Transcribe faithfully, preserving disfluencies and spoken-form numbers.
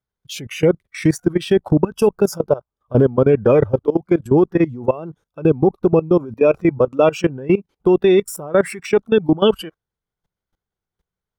શિક્ષક શિસ્ત વિશે ખૂબ જ ચોક્કસ હતા અને મને ડર હતો કે જો તે યુવાન અને મુક્ત મનનો વિદ્યાર્થી બદલાશે નહીં, તો તે એક સારા શિક્ષકને ગુમાવશે.